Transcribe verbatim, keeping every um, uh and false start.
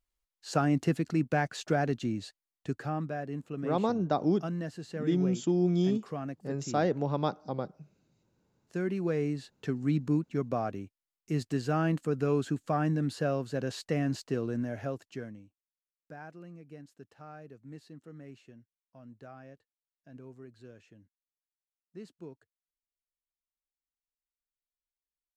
scientifically backed strategies to combat inflammation, Rahman Daud, unnecessary Lim weight, Su-ngi, and chronic fatigue. And Syed Muhammad Ahmad. thirty Ways to Reboot Your Body is designed for those who find themselves at a standstill in their health journey, battling against the tide of misinformation on diet and overexertion. This book